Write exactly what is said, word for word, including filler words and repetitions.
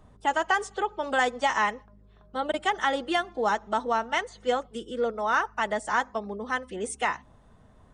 Catatan Struk Pembelanjaan memberikan alibi yang kuat bahwa Mansfield di Illinois pada saat pembunuhan Villisca.